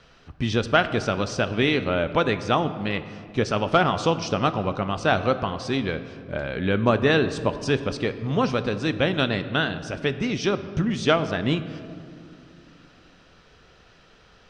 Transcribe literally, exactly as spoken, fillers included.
Puis j'espère que ça va servir, euh, pas d'exemple, mais que ça va faire en sorte justement qu'on va commencer à repenser le, euh, le modèle sportif. Parce que moi, je vais te dire, bien honnêtement, ça fait déjà plusieurs années